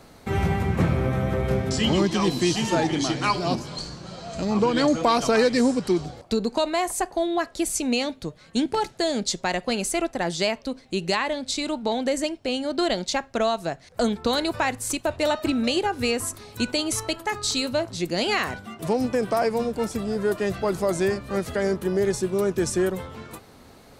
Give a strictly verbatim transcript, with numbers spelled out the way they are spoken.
Muito difícil sair demais. Nossa. Eu não dou nenhum passo aí, eu derrubo tudo. Tudo começa com um aquecimento, importante para conhecer o trajeto e garantir o bom desempenho durante a prova. Antônio participa pela primeira vez e tem expectativa de ganhar. Vamos tentar e vamos conseguir ver o que a gente pode fazer. Vamos ficar em primeiro, em segundo e em terceiro.